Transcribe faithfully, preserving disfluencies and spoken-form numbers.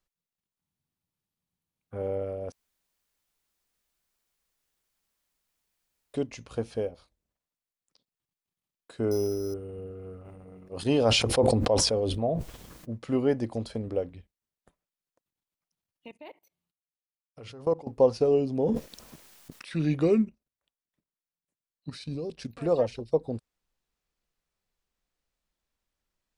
Euh, que tu préfères que rire à chaque fois qu'on te parle sérieusement ou pleurer dès qu'on te fait une blague? Répète? À chaque fois qu'on te parle sérieusement, tu rigoles ou sinon tu Ouais. pleures à chaque fois qu'on te...